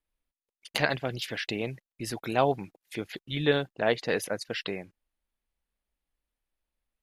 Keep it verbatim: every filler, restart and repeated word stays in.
Ich kann einfach nicht verstehen, wieso Glauben für viele leichter ist als Verstehen.